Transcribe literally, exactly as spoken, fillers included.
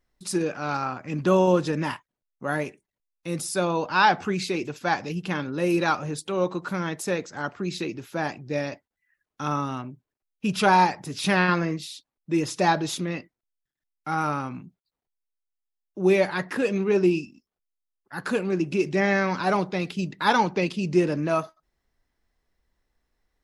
to uh, indulge in that, right? And so I appreciate the fact that he kind of laid out historical context. I appreciate the fact that um, he tried to challenge the establishment, um, where I couldn't really, I couldn't really get down. I don't think he, I don't think he did enough